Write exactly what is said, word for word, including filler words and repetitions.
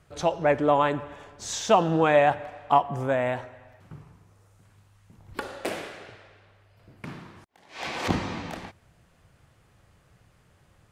Top red line, somewhere up there.